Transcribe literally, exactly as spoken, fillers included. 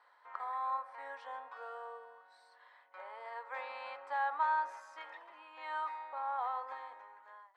Confusion grows every time I see you falling.